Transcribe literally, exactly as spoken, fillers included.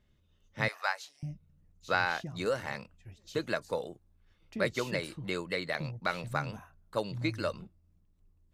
hai vai và giữa hạng, tức là cổ. Bảy chỗ này đều đầy đặn, bằng phẳng, không khuyết lõm.